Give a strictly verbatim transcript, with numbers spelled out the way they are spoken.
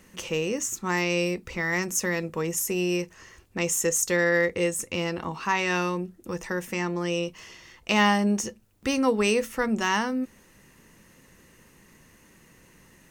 case. My parents are in Boise. My sister is in Ohio with her family. And being away from them,